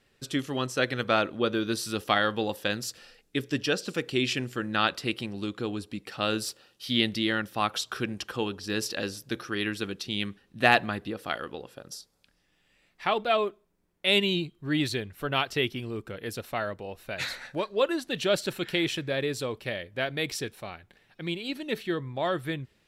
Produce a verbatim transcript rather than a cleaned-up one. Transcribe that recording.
Too, for one second, about whether this is a fireable offense. If the justification for not taking Luka was because he and De'Aaron Fox couldn't coexist as the creators of a team, that might be a fireable offense. How about any reason for not taking Luka is a fireable offense? What What is the justification that is okay, that makes it fine? I mean, even if you're Marvin